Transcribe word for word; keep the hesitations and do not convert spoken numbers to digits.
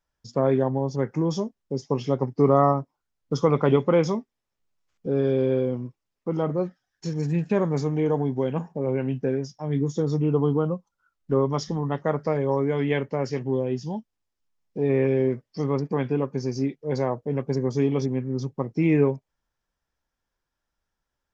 estaba, digamos, recluso, pues por la captura, pues cuando cayó preso. Eh, pues la verdad, si soy sincero, no es un libro muy bueno, o sea, a mi interés, a mi gusto no es un libro muy bueno, lo veo más como una carta de odio abierta hacia el judaísmo. Eh, pues básicamente lo que se, si- o sea, en lo que se construyen los cimientos de su partido.